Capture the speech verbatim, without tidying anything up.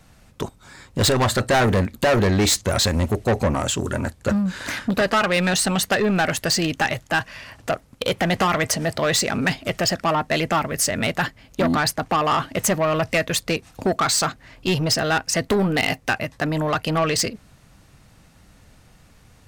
Ja se vasta täyden, täydellistää sen niin kuin kokonaisuuden. Että mm. Mutta tarvii myös semmoista ymmärrystä siitä, että, että me tarvitsemme toisiamme, että se palapeli tarvitsee meitä jokaista palaa. Että se voi olla tietysti hukassa ihmisellä se tunne, että, että minullakin olisi